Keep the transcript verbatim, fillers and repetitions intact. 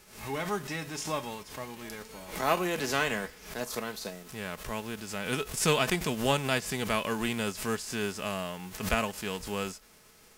Whoever did this level, it's probably their fault. Probably a designer. That's what I'm saying. Yeah, probably a designer. So I think the one nice thing about Arenas versus um, the Battlefields was